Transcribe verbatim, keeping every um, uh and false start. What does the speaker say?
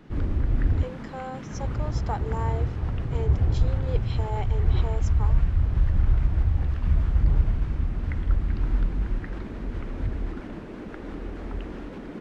Anchor, Circles dot life, and Jean Yip Hair and Hair Spa.